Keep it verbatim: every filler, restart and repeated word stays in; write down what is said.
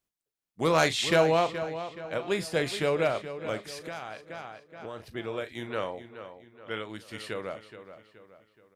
Will I show Will I up? Show up? At least I showed up. Like Scott wants me to let you know that at least he showed up.